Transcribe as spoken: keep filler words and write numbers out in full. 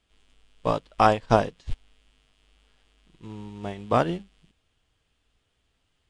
but I hide main body